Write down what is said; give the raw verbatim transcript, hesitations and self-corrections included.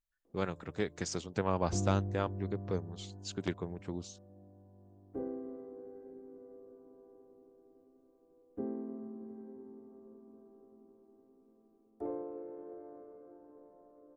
Bueno, creo que, que este es un tema bastante amplio que podemos discutir con mucho gusto.